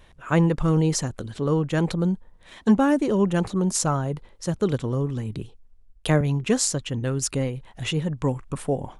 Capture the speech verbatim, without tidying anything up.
Behind the pony sat the little old gentleman, and by the old gentleman's side sat the little old lady, carrying just such a nosegay as she had brought before.